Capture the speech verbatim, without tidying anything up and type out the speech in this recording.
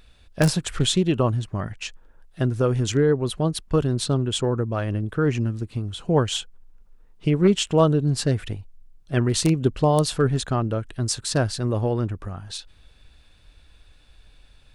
Essex proceeded on his march, and though his rear was once put in some disorder by an incursion of the king's horse, he reached London in safety, and received applause for his conduct and success in the whole enterprise.